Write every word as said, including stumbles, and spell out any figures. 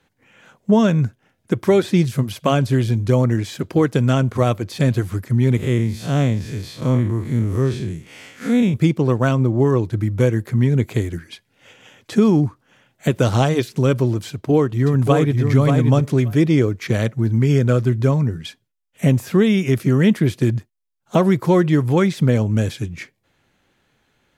One, the proceeds from sponsors and donors support the nonprofit Center for Communicating Science at Stony Brook University, training people around the world to be better communicators. Two, at the highest level of support, you're invited to join the monthly video chat with me and other donors. And three, if you're interested, I'll record your voicemail message.